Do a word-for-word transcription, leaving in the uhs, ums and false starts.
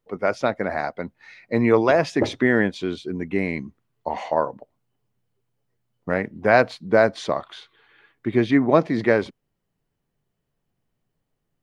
but that's not going to happen. And your last experiences in the game are horrible, right? That's, that sucks because you want these guys